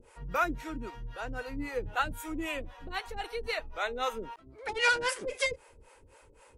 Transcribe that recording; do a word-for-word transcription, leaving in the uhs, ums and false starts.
Ben Kürdüm. Ben Aleviyim. Ben Suniyim. Ben Çerkezim. Ben Lazım. Ben Lazım.